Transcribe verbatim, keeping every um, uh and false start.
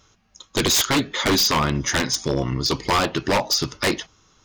The discrete cosine transform was applied to blocks of eight